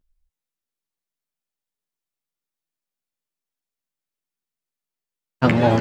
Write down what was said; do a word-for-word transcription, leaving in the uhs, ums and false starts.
Thằng